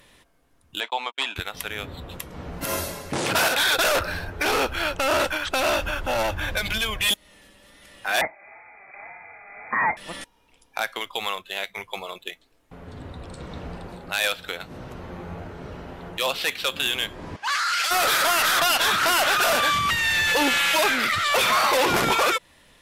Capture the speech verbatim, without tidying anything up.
Lägg om med bilderna, seriöst. En blodig... Nej. Här kommer komma någonting, här kommer komma någonting. Nej, jag skojar. Jag har sex av tio nu. Oh fuck! Oh fuck!